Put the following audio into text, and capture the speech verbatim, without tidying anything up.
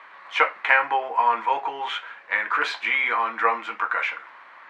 Chuck Campbell on vocals, and Chris G on drums and percussion.